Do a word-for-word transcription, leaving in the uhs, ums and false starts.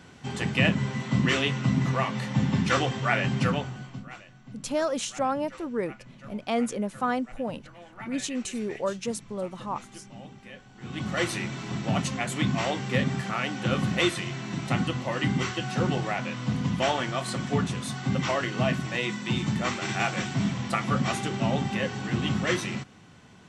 to get really crunk. Gerbil, rabbit, gerbil, rabbit. The tail is strong at the root and ends in a fine point, reaching to or just below the hocks. Really crazy. Watch as we all get kind of hazy. Time to party with the gerbil rabbit. Falling off some porches, the party life may become a habit. Time for us to all get really crazy.